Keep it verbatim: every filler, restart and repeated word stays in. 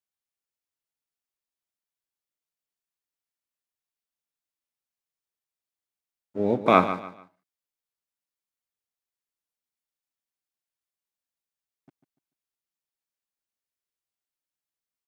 Opa,